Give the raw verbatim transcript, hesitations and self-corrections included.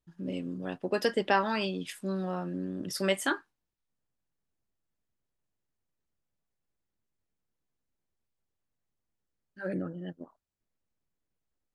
Mais bon, voilà. Pourquoi toi, tes parents, ils font, euh, ils sont médecins? Ah ouais, non, rien à voir.